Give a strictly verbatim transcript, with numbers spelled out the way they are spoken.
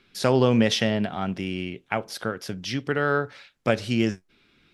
solo mission on the outskirts of Jupiter, but he is